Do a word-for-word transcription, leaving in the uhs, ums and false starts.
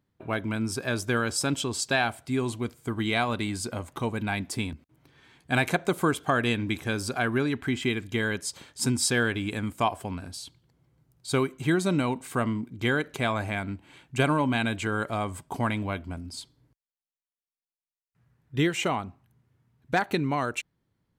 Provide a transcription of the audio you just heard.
Wegmans as their essential staff deals with the realities of covid nineteen. And I kept the first part in because I really appreciated Garrett's sincerity and thoughtfulness. So here's a note from Garrett Callahan, General Manager of Corning Wegmans. Dear Sean, back in March,